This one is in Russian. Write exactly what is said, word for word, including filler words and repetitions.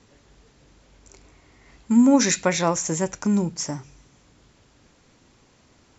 можешь пожалуйста заткнуться